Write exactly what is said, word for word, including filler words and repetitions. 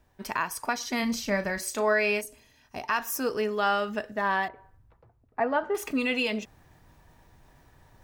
to ask questions, share their stories. I absolutely love that. I love this community and